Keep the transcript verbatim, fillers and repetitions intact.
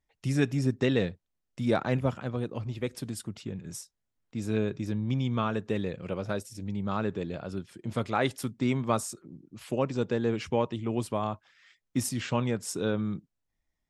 diese, diese Delle, die ja einfach, einfach jetzt auch nicht wegzudiskutieren ist, diese, diese minimale Delle, oder was heißt diese minimale Delle? Also im Vergleich zu dem, was vor dieser Delle sportlich los war, ist sie schon jetzt ähm,